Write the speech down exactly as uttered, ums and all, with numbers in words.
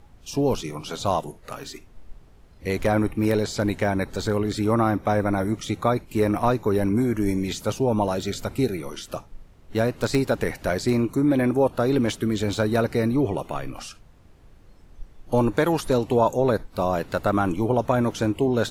suosion se saavuttaisi. Ei käynyt mielessänikään, että se olisi jonain päivänä yksi kaikkien aikojen myydyimmistä suomalaisista kirjoista, ja että siitä tehtäisiin kymmenen vuotta ilmestymisensä jälkeen juhlapainos. On perusteltua olettaa, että tämän juhlapainoksen tullessa